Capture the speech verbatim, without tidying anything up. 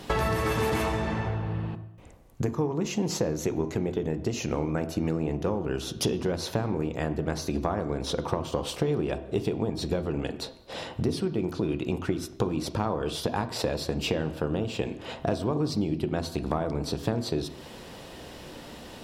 The coalition says it will commit an additional ninety million dollars to address family and domestic violence across Australia if it wins government. This would include increased police powers to access and share information, as well as new domestic violence offences